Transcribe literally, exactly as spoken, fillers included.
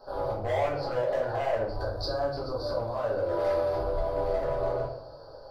Bonds may enhance the chances of survival.